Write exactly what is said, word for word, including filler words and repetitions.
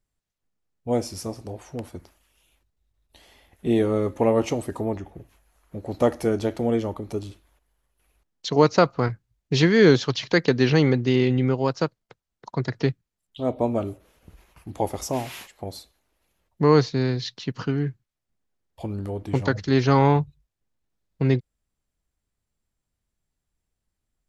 Ouais, c'est ça, ça t'en fout en fait. Et euh, pour la voiture, on fait comment du coup? On contacte euh, directement les gens, comme t'as dit. Sur WhatsApp, ouais. J'ai vu euh, sur TikTok, il y a des gens, ils mettent des numéros WhatsApp pour contacter. Ah, pas mal. On pourra faire ça, hein, je pense. Ouais, ouais, c'est ce qui est prévu. Prendre le numéro des gens. Contacte les gens, on est